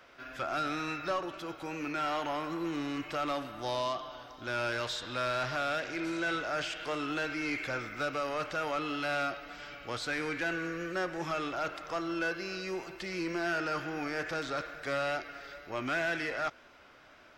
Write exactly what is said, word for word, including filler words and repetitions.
فأنذرتكم نارا تلظى لا يصلاها إلا الأشقى الذي كذب وتولى وسيجنبها الأتقى الذي يؤتي ماله يتزكى وما لأحد